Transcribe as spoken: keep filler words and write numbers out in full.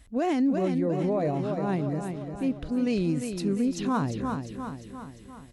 When will your Royal Highness be pleased to retire?